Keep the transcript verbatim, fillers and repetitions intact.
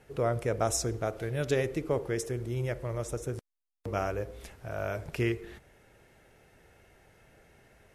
anche a basso impatto energetico. Questo è in linea con la nostra strategia globale, eh, che